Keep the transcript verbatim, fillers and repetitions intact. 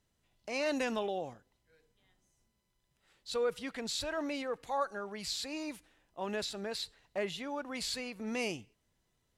and in the Lord. So if you consider me your partner, receive Onesimus as you would receive me.